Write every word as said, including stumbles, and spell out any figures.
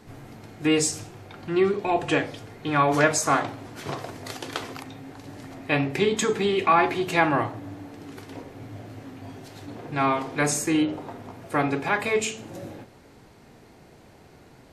this new object in our website. And P two P I P camera. Now let's see from the package.